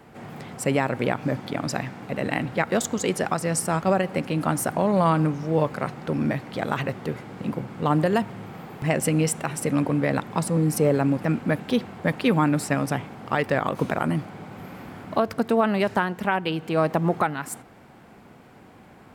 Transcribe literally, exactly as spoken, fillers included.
se järvi ja mökki on se edelleen. Ja joskus itse asiassa kaverittenkin kanssa ollaan vuokrattu mökki ja lähdetty niin kuin landelle Helsingistä silloin, kun vielä asuin siellä, mutta mökki, mökkijuhannus se on se aito ja alkuperäinen. Ootko tuonut jotain traditioita mukana?